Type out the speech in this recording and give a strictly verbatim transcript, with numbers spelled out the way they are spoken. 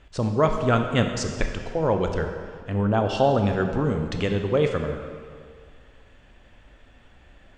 Some rough young imps had picked a quarrel with her, and were now hauling at her broom to get it away from her.